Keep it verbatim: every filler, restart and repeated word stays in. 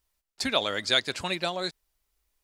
two dollar Exacta twenty dollars.